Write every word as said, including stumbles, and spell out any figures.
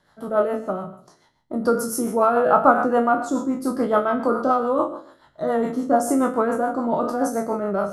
naturaleza. Entonces igual, aparte de Machu Picchu que ya me han contado, eh, quizás sí me puedes dar como otras recomendaciones.